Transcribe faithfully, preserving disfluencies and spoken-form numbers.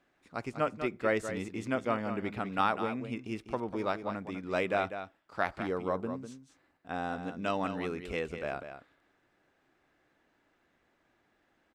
Like, he's not Dick Grayson. He's, he's not going on to become Nightwing. He, he's probably like one of the later, crappier Robins um, that no one really cares about.